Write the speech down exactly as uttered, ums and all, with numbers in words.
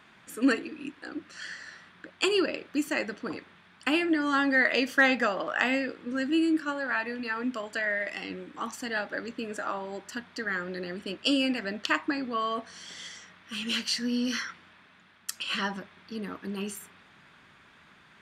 and let you eat them. But anyway, beside the point. I am no longer a Fraggle. I'm living in Colorado now in Boulder and all set up. Everything's all tucked around and everything. And I've unpacked my wool. I'm actually have, you know, a nice